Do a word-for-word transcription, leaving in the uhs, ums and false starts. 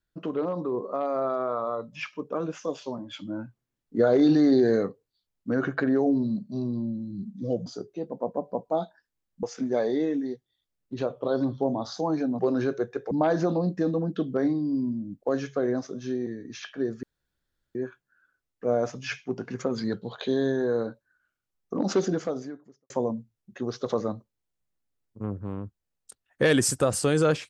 aventurando a disputar licitações, né? E aí ele meio que criou um, um, um robô, não sei o quê, papapá, papá, auxiliar ele, e já traz informações, já no G P T, mas eu não entendo muito bem qual a diferença de escrever para essa disputa que ele fazia, porque eu não sei se ele fazia o que você está falando, o que você está fazendo. Uhum. É, licitações, acho